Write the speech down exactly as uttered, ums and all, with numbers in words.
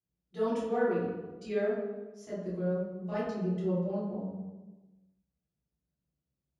Don't worry, dear, said the girl, biting into a bonbon.